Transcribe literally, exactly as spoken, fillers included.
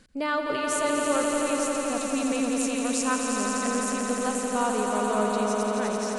Now will you send for a priest, that we may receive our sacrament and receive the blessed body of our Lord Jesus Christ?